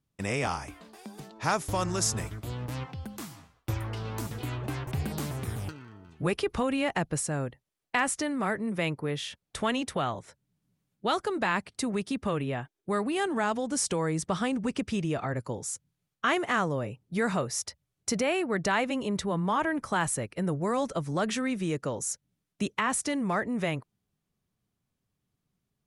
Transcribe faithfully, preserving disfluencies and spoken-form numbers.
and A I. Have fun listening. Wikipedia episode, Aston Martin Vanquish, twenty twelve. Welcome back to Wikipedia, where we unravel the stories behind Wikipedia articles. I'm Alloy, your host. Today we're diving into a modern classic in the world of luxury vehicles, the Aston Martin Vanquish.